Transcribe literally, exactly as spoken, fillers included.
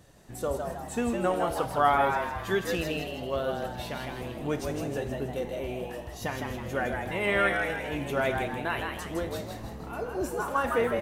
So, to no one's surprise, Dratini was shiny, which means that you could get a shiny Dragonair and a Dragonite, which uh, is not my favorite.